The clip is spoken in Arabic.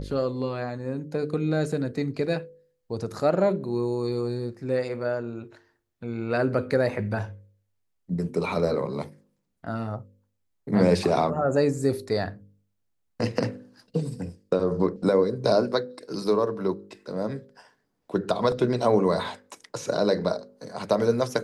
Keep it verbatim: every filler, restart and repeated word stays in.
ان شاء الله، يعني انت كلها سنتين كده وتتخرج و- وتلاقي بقى ال- اللي قلبك كده يحبها. بنت الحلال والله. اه. ماشي يا عم. هتبقى زي الزفت يعني. طب لو انت قلبك زرار بلوك، تمام، كنت عملته لمين اول واحد؟ اسالك بقى، هتعمله لنفسك